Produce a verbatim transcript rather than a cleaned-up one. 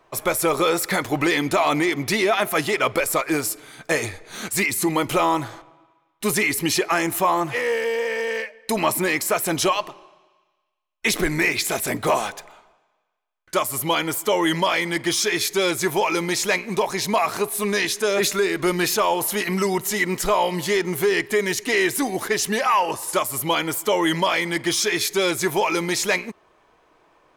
Was Besseres, kein Problem, da neben dir einfach jeder besser ist. Ey, siehst du meinen Plan? Du siehst mich hier einfahren. Du machst nichts als dein Job. Ich bin nichts als ein Gott. Das ist meine Story, meine Geschichte. Sie wollen mich lenken, doch ich mache zunichte. Ich lebe mich aus wie im luziden Traum. Jeden Weg, den ich gehe, suche ich mir aus. Das ist meine Story, meine Geschichte. Sie wollen mich lenken.